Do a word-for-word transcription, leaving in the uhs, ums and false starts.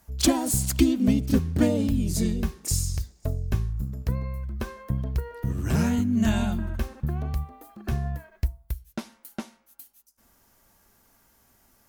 Just give me the basics right now.